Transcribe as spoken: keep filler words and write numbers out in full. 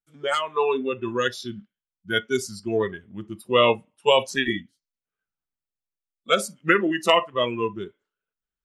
now knowing what direction that this is going in with the twelve, twelve teams. Let's remember we talked about it a little bit.